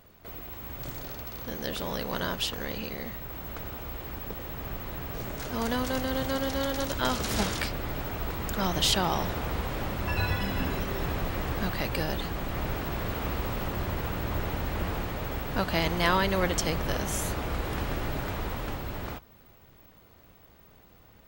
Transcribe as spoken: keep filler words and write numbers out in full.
Then there's only one option right here. Oh no no no no no no no no no! Oh fuck! Oh, the shawl. Okay, good. Okay, and now I know where to take this.